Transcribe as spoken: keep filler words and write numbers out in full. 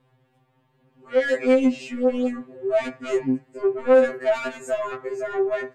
Where is your weapon? The word of God is our, is our weapon.